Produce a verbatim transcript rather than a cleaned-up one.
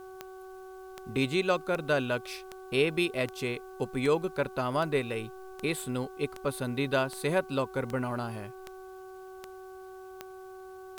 DigiLocker the ਲਕਸ਼ A B H A ਉਪਯੋਗਕਰਤਾਵਾਂ ਦੇ ਲਈ ਇਸ ਨੂੰ ਇੱਕ ਪਸੰਦੀਦਾ ਸਿਹਤ ਲੌਕਰ ਬਣਾਉਣਾ ਹੈ।